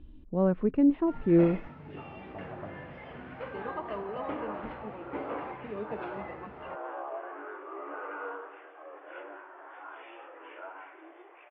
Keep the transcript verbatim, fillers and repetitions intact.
Well, if we can help you.